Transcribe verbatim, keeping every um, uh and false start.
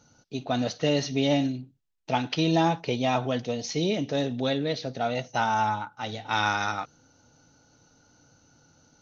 Y cuando estés bien tranquila, que ya has vuelto en sí, entonces vuelves otra vez a, a, a